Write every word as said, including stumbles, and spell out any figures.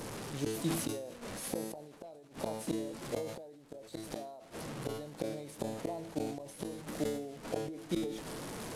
justiție, sfer sanitar, educație, de oricare dintre acestea vedem că nu există un plan cu măsuri, cu obiective și